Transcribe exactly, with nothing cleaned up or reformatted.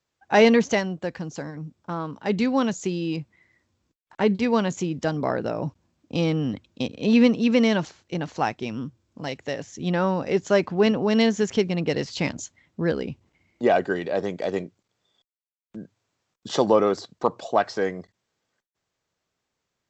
I understand the concern. Um, I do want to see, I do want to see Dunbar though, in, in even even in a in a flat game like this. You know, it's like when when is this kid going to get his chance? Really? Yeah, agreed. I think I think Schelotto's perplexing